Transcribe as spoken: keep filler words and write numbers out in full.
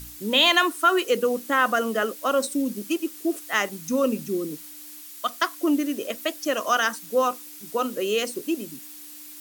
nenam fawi e dow tabal ngal orasuuji ɗiɗi kuftaadi joni joni o takkondiri e feccere oras goto gonɗo yeeso ɗiɗi ɗi